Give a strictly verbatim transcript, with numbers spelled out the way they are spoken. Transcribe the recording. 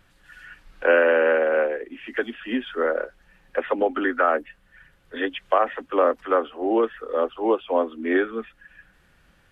é, e fica difícil é, essa mobilidade. A gente passa pela, pelas ruas, as ruas são as mesmas,